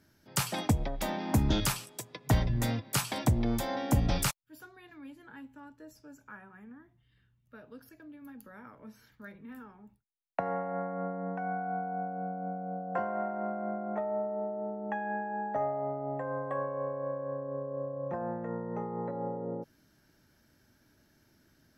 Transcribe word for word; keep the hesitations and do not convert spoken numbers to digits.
For some random reason, I thought this was eyeliner, but it looks like I'm doing my brows right now.